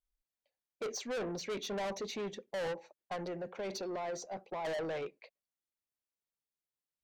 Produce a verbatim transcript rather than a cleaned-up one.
Its rims reach an altitude of and in the crater lies a playa lake.